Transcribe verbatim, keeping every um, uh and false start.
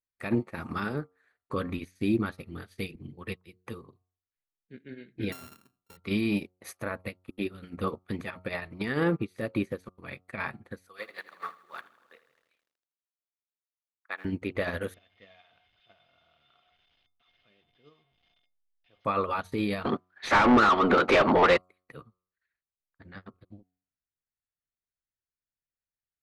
kan sama kondisi masing-masing murid itu. Mm-mm. Ya, jadi strategi untuk pencapaiannya bisa disesuaikan sesuai dengan kemampuan murid. Kan tidak harus ada apa itu evaluasi yang sama untuk tiap murid itu. Karena